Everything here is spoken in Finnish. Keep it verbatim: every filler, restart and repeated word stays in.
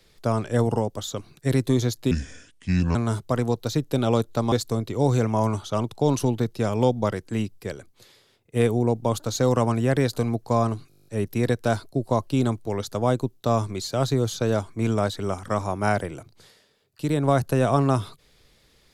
Tämä on Euroopassa. Erityisesti Kiinan pari vuotta sitten aloittama investointiohjelma on saanut konsultit ja lobbarit liikkeelle. E U-lobbausta seuraavan järjestön mukaan ei tiedetä, kuka Kiinan puolesta vaikuttaa, missä asioissa ja millaisilla rahamäärillä. Kirjeenvaihtaja Anna